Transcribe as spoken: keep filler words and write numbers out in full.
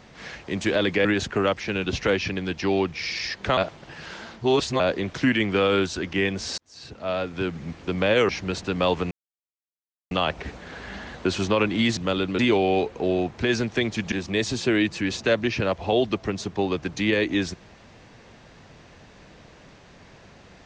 into allegations, corruption and administration in the George County, uh, including those against uh, the the mayor, Mister Melvin Nike. This was not an easy or, or pleasant thing to do. It is necessary to establish and uphold the principle that the D A is